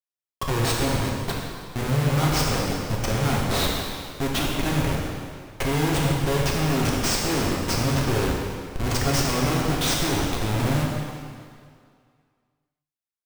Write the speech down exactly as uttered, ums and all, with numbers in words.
correspondent, the master of the house, Richard Kendall, draws on thirty years experience in the field and has our language school to learn.